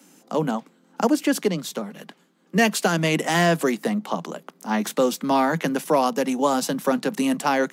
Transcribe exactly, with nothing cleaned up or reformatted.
Oh no, I was just getting started. Next, I made everything public. I exposed Mark and the fraud that he was in front of the entire